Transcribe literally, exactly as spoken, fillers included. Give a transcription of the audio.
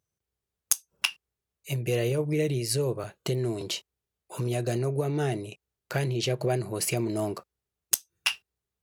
Embeera y'obwire eriizooba tinungi, omuyaga n'ogw'amaani kandi nihaija kuba nihoosya munonga.